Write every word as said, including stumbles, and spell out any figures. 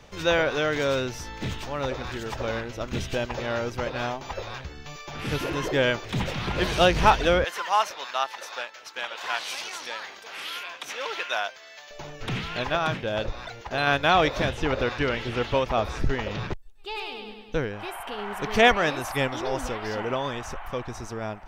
There, there goes one of the computer players. I'm just spamming arrows right now. Because in this game, if, like, how, it's impossible not to spam, spam attacks in this game. See, look at that. And now I'm dead. And now we can't see what they're doing because they're both off screen. Game. There we go. The camera in this game is also weird. It only focuses around